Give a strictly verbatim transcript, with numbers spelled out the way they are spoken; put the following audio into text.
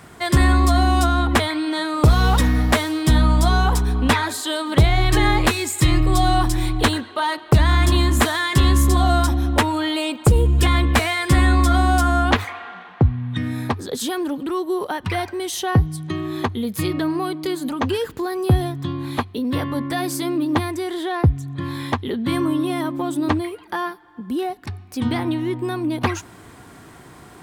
эн эл о, эн эл о, эн эл о, наше время истекло, и пока не занесло, улети как эн эл о. Зачем друг другу опять мешать? Лети домой ты с других планет, и не пытайся меня держать. Любимый неопознанный объект, тебя не видно мне уж.